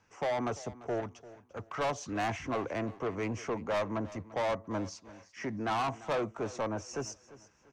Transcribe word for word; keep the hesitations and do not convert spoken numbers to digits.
Farmer support across national and provincial government departments should now focus on assist,